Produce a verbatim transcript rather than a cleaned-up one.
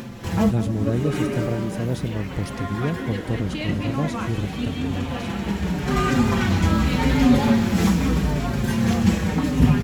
Las murallas están realizadas en mampostería con torres cuadradas y rectangulares.